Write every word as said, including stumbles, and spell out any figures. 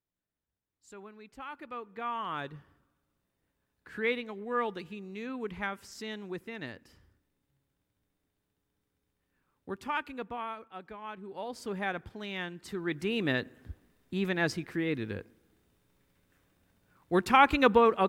So when we talk about God creating a world that he knew would have sin within it, we're talking about a God who also had a plan to redeem it even as he created it. We're talking about a